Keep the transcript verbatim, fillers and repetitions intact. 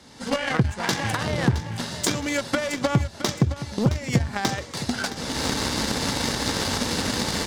Do me a favor, wear your hat.